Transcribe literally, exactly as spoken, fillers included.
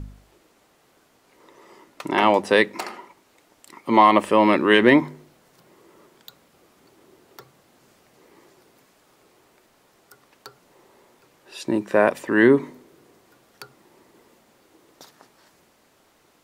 Now we'll take the monofilament ribbing, sneak that through,